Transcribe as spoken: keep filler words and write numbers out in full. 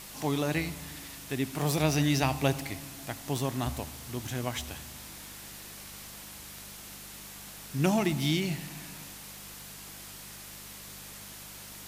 Spoilery, tedy prozrazení zápletky. Tak pozor na to, dobře važte. Mnoho lidí